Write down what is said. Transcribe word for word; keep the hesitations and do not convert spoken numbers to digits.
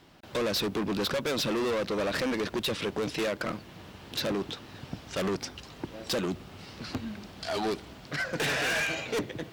Hola, soy Pulpul de Escape, un saludo a toda la gente que escucha Frecuencia K. Salud. Salud. Salud. Salud.